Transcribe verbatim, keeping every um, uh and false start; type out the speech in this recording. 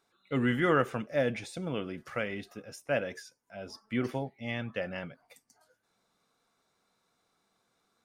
A reviewer from Edge similarly praised the aesthetics as beautiful and dynamic.